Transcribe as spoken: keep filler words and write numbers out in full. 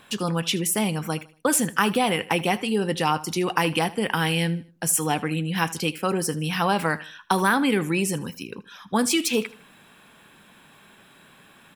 in what she was saying of like, listen, I get it. I get that you have a job to do. I get that I am a celebrity and you have to take photos of me. However, allow me to reason with you. Once you take